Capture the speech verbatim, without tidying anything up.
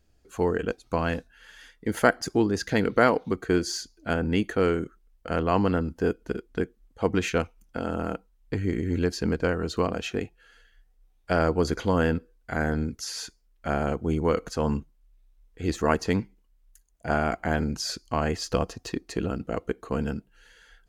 for it, let's buy it. In fact, all this came about because uh, Nico uh, Laamanen, the, the, the publisher uh, who, who lives in Madeira as well, actually, uh, was a client, and uh, we worked on his writing, uh, and I started to, to learn about Bitcoin, and